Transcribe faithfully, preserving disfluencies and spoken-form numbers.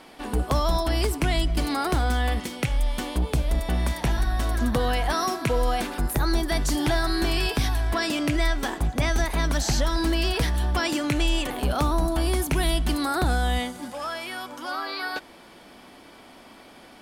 You're always breaking my heart. Boy, oh boy, tell me that you love me. Why you never, never ever show me what you mean? You're always breaking my heart.